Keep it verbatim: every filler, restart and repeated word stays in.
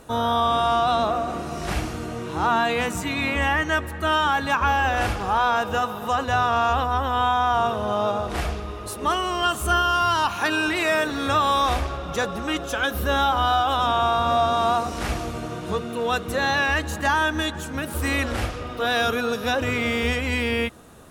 هاي زينب طالعة بهذا الظلام، اسم الله صاح الليل لو جدمج عذاب، خطوة أجدامج مثل طير الغريب.